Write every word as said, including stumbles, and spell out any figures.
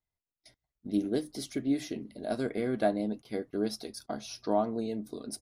The lift distribution and other aerodynamic characteristics are strongly influenced